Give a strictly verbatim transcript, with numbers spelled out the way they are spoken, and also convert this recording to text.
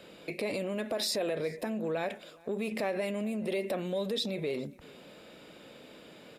En una parcel·la rectangular ubicada en un indret amb molt desnivell.